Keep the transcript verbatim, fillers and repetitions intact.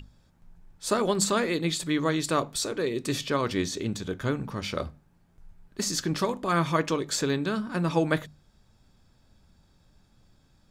So on site it needs to be raised up so that it discharges into the cone crusher. This is controlled by a hydraulic cylinder and the whole mechanism